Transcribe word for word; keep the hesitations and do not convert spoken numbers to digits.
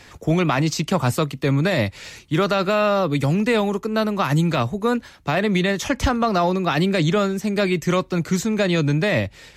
공을 많이 지켜갔었기 때문에 이러다가 영 대 영으로 끝나는 거 아닌가 혹은 바이에른 뮌헨의 철퇴 한 방 나오는 거 아닌가 이런 생각이 들었던 그 순간이었는데